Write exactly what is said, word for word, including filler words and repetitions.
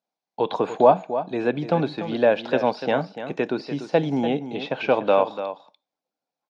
Autrefois, les habitants de ce village très ancien étaient aussi saliniers et chercheurs d'or.